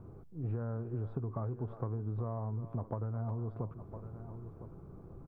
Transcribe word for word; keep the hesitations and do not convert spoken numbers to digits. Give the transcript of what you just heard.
že, že se dokáže postavit za napadeného, za slabší.